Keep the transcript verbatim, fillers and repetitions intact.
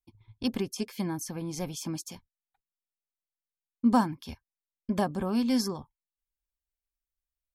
и прийти к финансовой независимости. Банки. Добро или зло?